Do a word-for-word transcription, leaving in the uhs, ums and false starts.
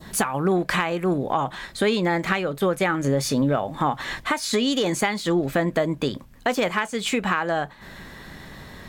找路开路哦，所以呢，他有做这样子的形容哈。他十一点三十五分登顶，而且他是去爬了